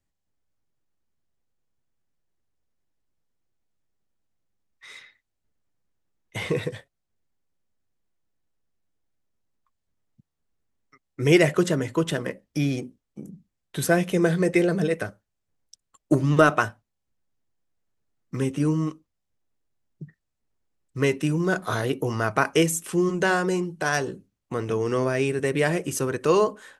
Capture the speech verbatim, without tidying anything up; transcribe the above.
Mira, escúchame, escúchame. ¿Y tú sabes qué más metí en la maleta? Un mapa. Metí un, metí un mapa. Ay, un mapa es fundamental cuando uno va a ir de viaje y sobre todo